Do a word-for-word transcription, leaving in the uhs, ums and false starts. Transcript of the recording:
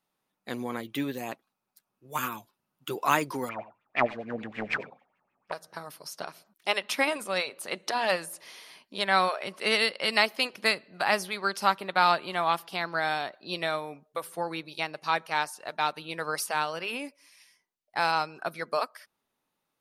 And when I do that, wow, do I grow as an individual. That's powerful stuff. And it translates. It does. You know, it, it, and I think that as we were talking about, you know, off camera, you know, before we began the podcast about the universality um, of your book,